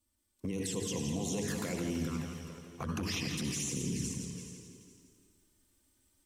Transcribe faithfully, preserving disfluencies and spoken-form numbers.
Něco, co mozek kalí a duši tísní.